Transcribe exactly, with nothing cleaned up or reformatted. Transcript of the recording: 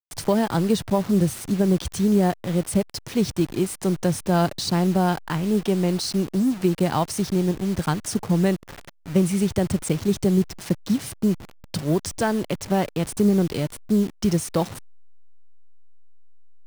vorher angesprochen, dass Ivermectin ja rezeptpflichtig ist und dass da scheinbar einige Menschen Umwege auf sich nehmen, um dran zu kommen. Wenn sie sich dann tatsächlich damit vergiften, droht dann etwa Ärztinnen und Ärzten, die das doch